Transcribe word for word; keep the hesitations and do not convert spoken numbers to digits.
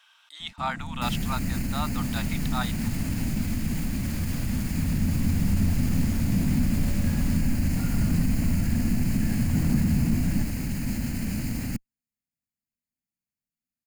ಈ ಹಾಡು ರಾಷ್ಟ್ರಾದ್ಯಂತ ದೊಡ್ಡ ಹಿಟ್ ಆಯಿತು.